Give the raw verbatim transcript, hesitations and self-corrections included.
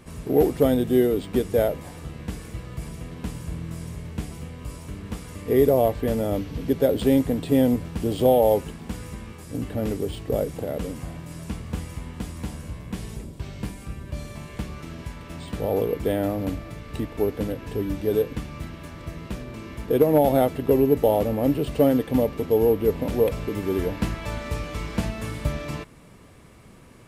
But what we're trying to do is get that eight off in a, get that zinc and tin dissolved in kind of a stripe pattern. Just follow it down and keep working it until you get it. They don't all have to go to the bottom. I'm just trying to come up with a little different look for the video.